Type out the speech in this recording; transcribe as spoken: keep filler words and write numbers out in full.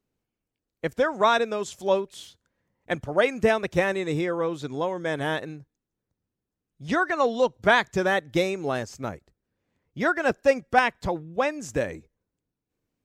If they're riding those floats and parading down the Canyon of Heroes in Lower Manhattan, you're going to look back to that game last night. You're going to think back to Wednesday